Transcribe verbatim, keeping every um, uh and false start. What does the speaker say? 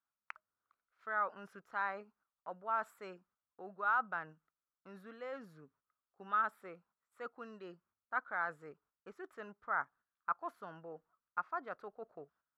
Frɛw Nsutae, Obuasi, Oguaban, Nzulezu, Kumasi, Sekunde, Takraze, Esutinpra, Akosombo, Afajatokoko.